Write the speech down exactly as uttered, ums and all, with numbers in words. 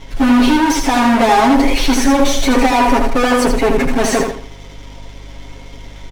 When he was found out, he switched to that of philosophy professor